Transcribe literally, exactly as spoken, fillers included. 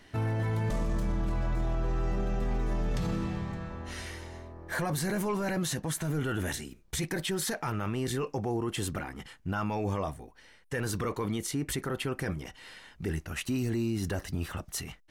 Chlap s revolverem se postavil do dveří. Přikrčil se a namířil obouruč zbraň na mou hlavu. Ten s brokovnicí přikročil ke mně. Byli to štíhlí, zdatní chlapci.